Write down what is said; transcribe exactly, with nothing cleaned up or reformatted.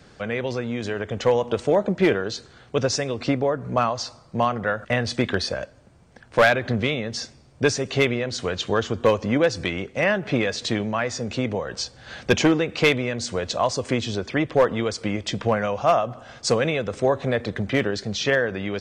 Enables a user to control up to four computers with a single keyboard, mouse, monitor, and speaker set. For added convenience, this K V M switch works with both U S B and P S two mice and keyboards. The TrueLink K V M switch also features a three port U S B two point oh hub, so any of the four connected computers can share the U S B